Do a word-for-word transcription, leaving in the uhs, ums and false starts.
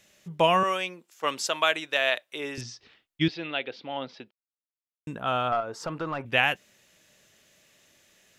borrowing from somebody that is using like a small institution, uh, something like that,